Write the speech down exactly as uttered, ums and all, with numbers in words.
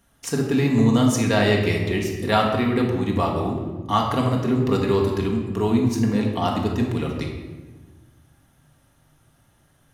മത്സരത്തിലെ മൂന്നാം സീഡായ ഗേറ്റേഴ്സ് രാത്രിയുടെ ഭൂരിഭാഗവും ആക്രമണത്തിലും പ്രതിരോധത്തിലും ബ്രൂയിൻസിനുമേൽ ആധിപത്യം പുലർത്തി.